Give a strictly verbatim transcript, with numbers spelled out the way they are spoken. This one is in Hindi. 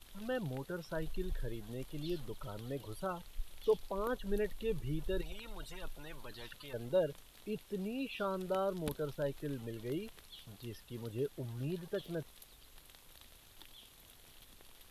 मैं मोटरसाइकिल खरीदने के लिए दुकान में घुसा तो पाँच मिनट के भीतर ही मुझे अपने बजट के अंदर इतनी शानदार मोटरसाइकिल मिल गई जिसकी मुझे उम्मीद तक न